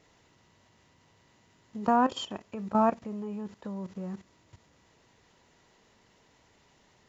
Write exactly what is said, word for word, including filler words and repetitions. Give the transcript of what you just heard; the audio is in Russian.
даша и барби на ютубе